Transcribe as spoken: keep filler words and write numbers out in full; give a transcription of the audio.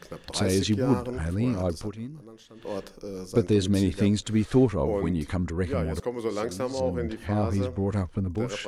say as you would, Haley, I put in. But there's many things to be thought of when you come to reckon what and how he's brought up in the bush.